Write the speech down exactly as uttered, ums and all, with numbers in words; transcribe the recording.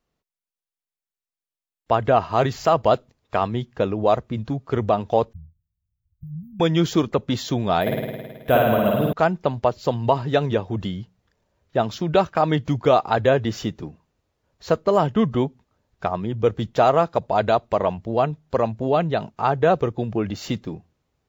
Pada hari Sabat, kami keluar pintu gerbang kota, menyusur tepi sungai, dan menemukan tempat sembahyang Yahudi yang sudah kami duga ada di situ. Setelah duduk, kami berbicara kepada perempuan-perempuan yang ada berkumpul di situ.